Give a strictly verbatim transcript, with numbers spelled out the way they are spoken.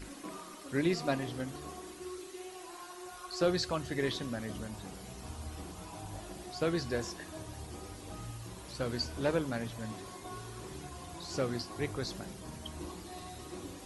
release management, service configuration management, service desk, service level management, service request management.